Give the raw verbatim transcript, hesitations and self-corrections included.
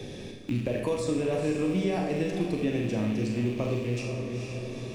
Il percorso della ferrovia è del tutto pianeggiante, sviluppato principalmente